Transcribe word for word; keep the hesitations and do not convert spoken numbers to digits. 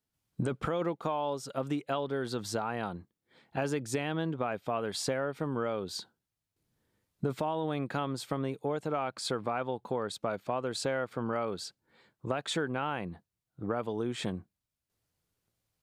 The Protocols of the Elders of Zion, as examined by Father Seraphim Rose. The following comes from the Orthodox Survival Course by Father Seraphim Rose, Lecture nine, Revolution.